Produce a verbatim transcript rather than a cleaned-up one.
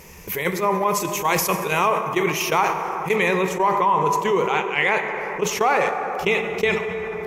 If Amazon wants to try something out and give it a shot, hey man, let's rock on. Let's do it. I, I got, let's try it. Can't, can't